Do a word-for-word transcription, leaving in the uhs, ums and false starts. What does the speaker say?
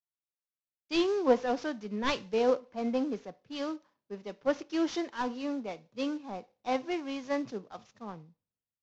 Ding was also denied bail pending his appeal, with the prosecution arguing that Ding had every reason to abscond.